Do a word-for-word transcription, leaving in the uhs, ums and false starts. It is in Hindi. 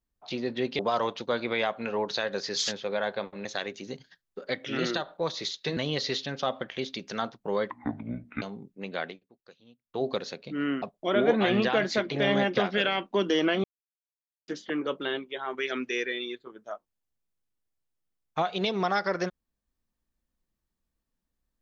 चीजें जो है कि बार हो चुका है कि भाई आपने रोड साइड असिस्टेंस वगैरह का हमने सारी चीजें, तो एटलीस्ट हम्म। आपको असिस्टेंस नहीं असिस्टेंस आप एटलीस्ट इतना तो प्रोवाइड, हम अपनी गाड़ी को कहीं टो कर सकें। हम्म अब और वो अगर नहीं कर अनजान सिटी सकते में मैं हैं तो क्या फिर करूं। आपको देना ही असिस्टेंट का प्लान कि हाँ भाई हम दे रहे हैं ये सुविधा। हाँ, इन्हें मना कर देना